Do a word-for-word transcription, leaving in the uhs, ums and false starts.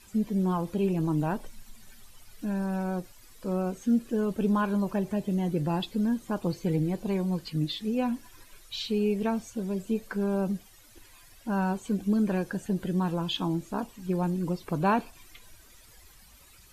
sunt în al treilea mandat. Sunt primar în localitatea mea de Baștină, satul Selimet, raionul Cimișlia, și vreau să vă zic că sunt mândră că sunt primar la așa un sat de oameni gospodari.